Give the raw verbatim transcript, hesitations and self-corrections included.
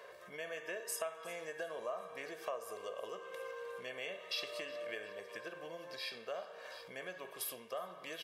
Memede sarkmaya neden olan veri fazlalığı alıp memeye şekil verilmektedir. Bunun dışında meme dokusundan bir